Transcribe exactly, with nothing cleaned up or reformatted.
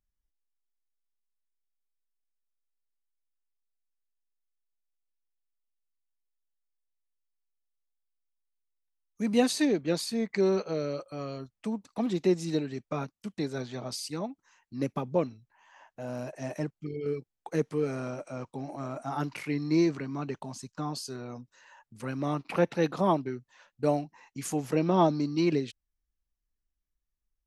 Oui, bien sûr, bien sûr que euh, euh, tout, comme je t'ai dit dès le départ, toute exagération n'est pas bonne. Euh, elle elle peut, elle peut euh, euh, con- euh, entraîner vraiment des conséquences euh, vraiment très, très grandes. Donc, il faut vraiment amener les